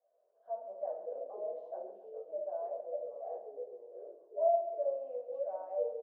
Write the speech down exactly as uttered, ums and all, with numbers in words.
confidently on the shoulder of his eyes and said, "Wait till you've tried